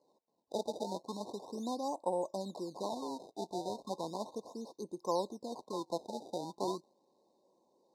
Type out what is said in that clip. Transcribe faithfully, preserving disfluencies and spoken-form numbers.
Έπεσε με κούνασε σήμερα ο Έντριου Γκάιλς, υπουργός μετανάστευσης, υπηκότητας και υπαθρών πόλη.